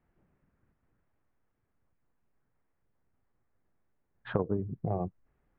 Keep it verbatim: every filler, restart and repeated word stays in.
手臂啊。